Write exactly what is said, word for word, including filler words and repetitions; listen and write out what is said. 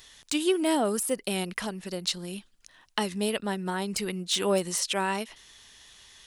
"Do you know," said Anne confidentially, "I've made up my mind to enjoy this drive."